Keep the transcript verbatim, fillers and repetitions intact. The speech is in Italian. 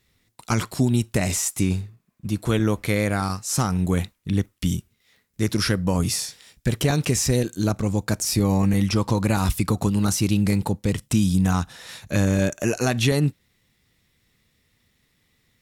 alcuni testi di quello che era Sangue, l'E P dei Truce Boys. Perché anche se la provocazione, il gioco grafico con una siringa in copertina, eh, la, la gente